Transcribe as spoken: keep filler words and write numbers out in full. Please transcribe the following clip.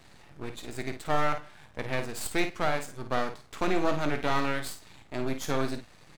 which is a guitar that has a street price of about twenty-one hundred dollars, and we chose it